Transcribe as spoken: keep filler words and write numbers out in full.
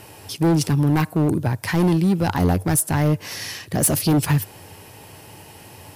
Ich will nicht nach Monaco, über keine Liebe, I like my style. Da ist auf jeden Fall